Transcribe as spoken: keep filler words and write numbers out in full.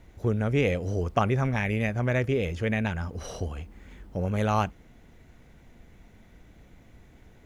คุณนะพี่เอ๋โอ้โหตอนที่ทำงานนี้เนี่ยถ้าไม่ได้พี่เอ๋ช่วยแนะนำนะโอ้โหผมว่าไม่รอด